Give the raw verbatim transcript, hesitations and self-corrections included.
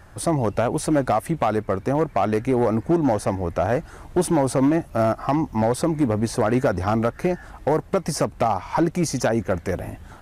मौसम होता है उस समय काफ़ी पाले पड़ते हैं और पाले के वो अनुकूल मौसम होता है, उस मौसम में आ, हम मौसम की भविष्यवाणी का ध्यान रखें और प्रति सप्ताह हल्की सिंचाई करते रहें।